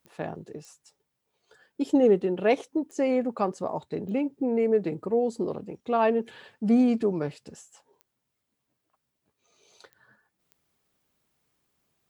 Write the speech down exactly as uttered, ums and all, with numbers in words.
entfernt ist. Ich nehme den rechten Zeh, du kannst aber auch den linken nehmen, den großen oder den kleinen, wie du möchtest.